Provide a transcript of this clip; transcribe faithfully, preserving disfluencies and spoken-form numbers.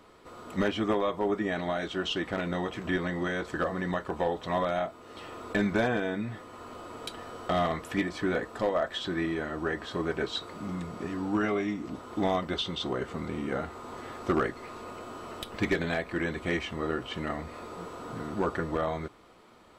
measure the level with the analyzer so you kind of know what you're dealing with, figure out how many microvolts and all that, and then um, feed it through that coax to the uh, rig so that it's a really long distance away from the uh, the rig to get an accurate indication whether it's, you know, working well.